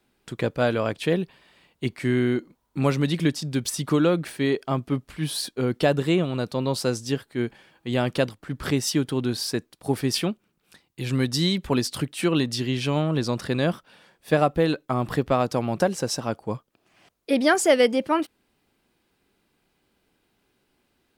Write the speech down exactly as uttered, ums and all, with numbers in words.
en tout cas pas à l'heure actuelle, et que moi je me dis que le titre de psychologue fait un peu plus euh, cadré, on a tendance à se dire qu'il y a un cadre plus précis autour de cette profession, et je me dis pour les structures, les dirigeants, les entraîneurs, faire appel à un préparateur mental, ça sert à quoi ? Eh bien ça va dépendre.